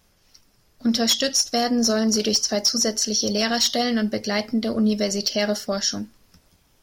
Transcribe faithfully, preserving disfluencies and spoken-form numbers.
Unterstützt werden sollen sie durch zwei zusätzliche Lehrerstellen und begleitende universitäre Forschung.